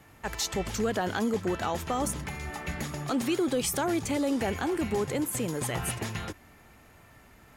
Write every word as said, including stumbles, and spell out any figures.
Struktur dein Angebot aufbaust und wie du durch Storytelling dein Angebot in Szene setzt.